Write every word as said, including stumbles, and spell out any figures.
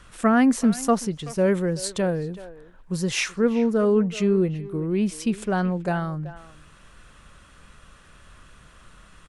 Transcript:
Frying some sausages over a stove was a shriveled old Jew in a greasy flannel gown.